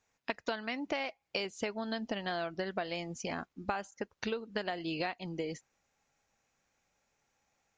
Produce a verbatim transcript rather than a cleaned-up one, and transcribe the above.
Actualmente es segundo entrenador del Valencia Basket Club de la Liga Endesa.